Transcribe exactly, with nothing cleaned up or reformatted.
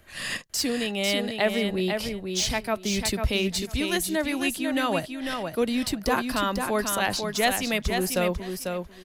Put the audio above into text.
tuning in, tuning every, in week. every week. Check out the YouTube out page. The YouTube if you listen every, you week, listen you, know every week you know it. Go to youtube dot com forward slash Jesse May Peluso.